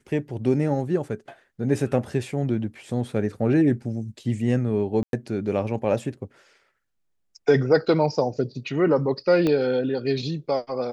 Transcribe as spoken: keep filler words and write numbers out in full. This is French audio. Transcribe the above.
exprès pour donner envie, en fait. Donner cette impression de, de puissance à l'étranger et pour qu'ils viennent euh, remettre de l'argent par la suite, quoi. C'est exactement ça, en fait. Si tu veux, la boxe thaï, euh, elle est régie par, euh,